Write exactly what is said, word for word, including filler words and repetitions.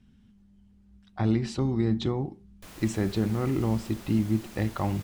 Aliso Viejo is a general law city with a county.